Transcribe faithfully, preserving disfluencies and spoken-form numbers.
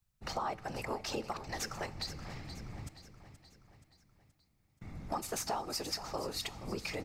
applied when the OK button is clicked. Once the Style Wizard is closed, we could